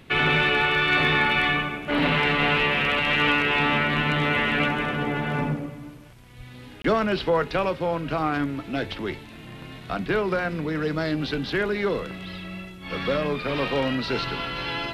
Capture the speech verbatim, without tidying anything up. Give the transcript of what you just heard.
Join us for Telephone Time next week. Until then, we remain sincerely yours, the Bell Telephone System.